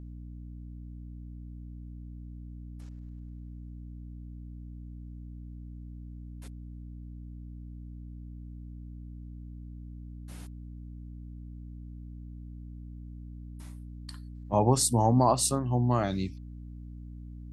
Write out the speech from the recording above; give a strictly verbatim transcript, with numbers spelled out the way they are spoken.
ما هو بص، ما هم اصلا هم يعني